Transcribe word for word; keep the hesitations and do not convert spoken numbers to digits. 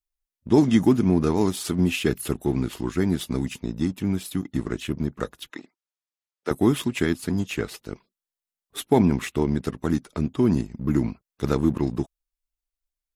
Долгие годы ему удавалось совмещать церковное служение с научной деятельностью и врачебной практикой. Такое случается нечасто. Вспомним, что митрополит Антоний Блюм, когда выбрал дух